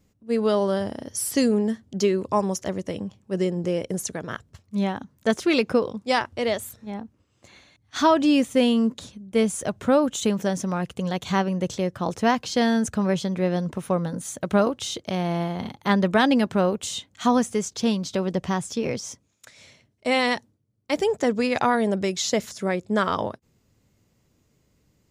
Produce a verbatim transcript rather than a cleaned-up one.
we will uh, soon do almost everything within the Instagram app. Yeah, that's really cool. Yeah, it is. Yeah. How do you think this approach to influencer marketing, like having the clear call to actions, conversion-driven performance approach, uh, and the branding approach, how has this changed over the past years? Uh, I think that we are in a big shift right now.